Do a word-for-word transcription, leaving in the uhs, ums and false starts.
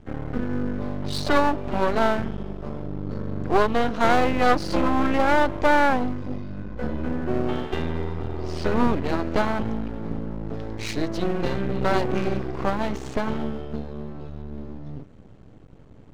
收回来，我们还要塑料袋，塑料袋十斤能买一块三。